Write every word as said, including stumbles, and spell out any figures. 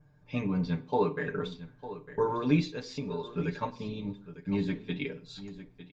penguins and polar bears, were released as singles with accompanying music videos.